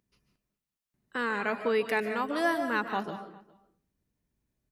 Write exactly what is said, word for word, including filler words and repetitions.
อ่าเราคุยกันนอกเรื่องมาพอสม